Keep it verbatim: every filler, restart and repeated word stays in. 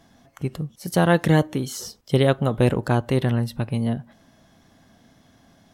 gitu, secara gratis. Jadi aku nggak bayar U K T dan lain sebagainya.